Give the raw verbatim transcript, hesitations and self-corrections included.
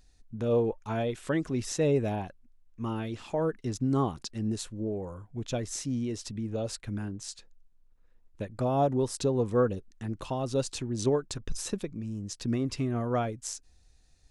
though I frankly say that my heart is not in this war, which I see is to be thus commenced, that God will still avert it and cause us to resort to pacific means to maintain our rights,